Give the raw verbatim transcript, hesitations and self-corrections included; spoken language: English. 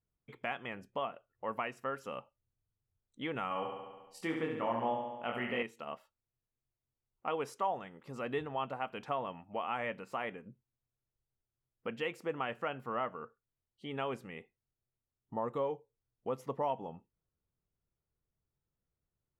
Batman's butt, or vice versa. You know, stupid, normal, everyday stuff. I was stalling because I didn't want to have to tell him what I had decided. But Jake's been my friend forever. He knows me. Marco, what's the problem?